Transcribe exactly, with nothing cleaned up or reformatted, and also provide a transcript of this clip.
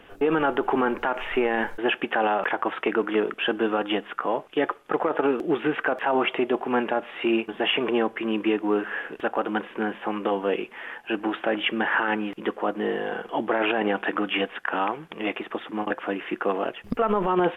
Wiemy na dokumentację ze szpitala krakowskiego, gdzie przebywa dziecko. Jak prokurator uzyska całość tej dokumentacji, zasięgnie opinii biegłych Zakładu Medycyny Sądowej, żeby ustalić mechanizm i dokładne obrażenia tego dziecka, w jaki sposób można kwalifikować. Planowane